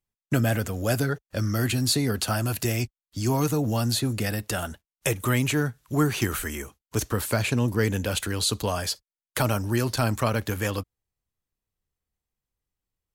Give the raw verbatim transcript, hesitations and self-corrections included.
No matter the weather, emergency, or time of day, you're the ones who get it done. At Grainger, we're here for you with professional-grade industrial supplies. Count on real-time product availability.